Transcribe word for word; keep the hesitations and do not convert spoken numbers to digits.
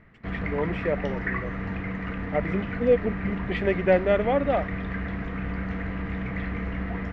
Şimdi onu şey yapamadım ben. Ha bizim yine yurt dışına gidenler var da